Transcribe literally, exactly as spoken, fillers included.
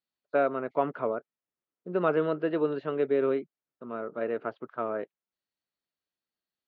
টা মানে কম খাওয়ার। কিন্তু মাঝে মধ্যে যে বন্ধুদের সঙ্গে বের হই, তোমার বাইরে ফাস্ট ফুড খাওয়া হয়।